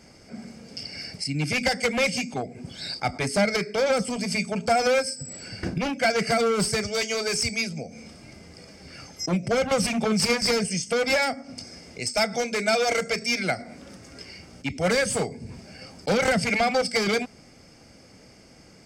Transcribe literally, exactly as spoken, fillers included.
Significa que México, a pesar de todas sus dificultades, nunca ha dejado de ser dueño de sí mismo. Un pueblo sin conciencia de su historia está condenado a repetirla. Y por eso, hoy reafirmamos que debemos